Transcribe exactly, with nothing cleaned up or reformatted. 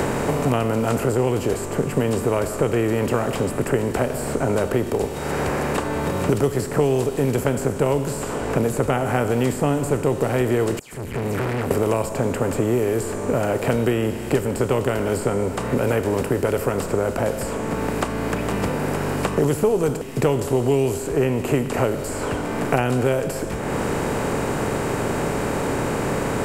At the moment I'm a physiologist, which means that I study the interactions between pets and their people. The book is called In Defense of Dogs, and it's about how the new science of dog behaviour, which over the last ten to twenty years, uh, can be given to dog owners and enable them to be better friends to their pets. It was thought that dogs were wolves in cute coats, and that